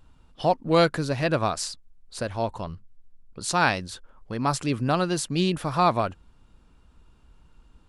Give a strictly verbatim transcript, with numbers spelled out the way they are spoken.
"Hot work is ahead of us," said Hakon. "Besides, we must leave none of this mead for Havard."